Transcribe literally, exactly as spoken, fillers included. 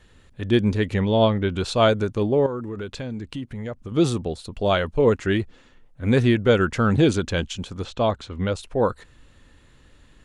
It didn't take him long to decide that the Lord would attend to keeping up the visible supply of poetry, and that he had better turn his attention to the stocks of messed pork.